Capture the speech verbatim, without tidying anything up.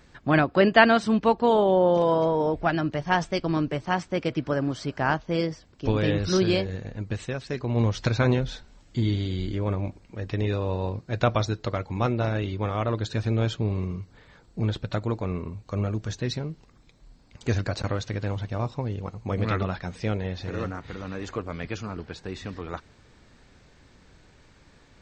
Bueno, cuéntanos un poco cuándo empezaste, cómo empezaste, qué tipo de música haces, quién pues, te influye. Eh, empecé hace como unos tres años y, y bueno, he tenido etapas de tocar con banda y bueno, ahora lo que estoy haciendo es un, un espectáculo con, con una Loop Station, que es el cacharro este que tenemos aquí abajo y bueno, voy metiendo las canciones. Perdona, eh. perdona, discúlpame, ¿qué es una Loop Station? Porque la...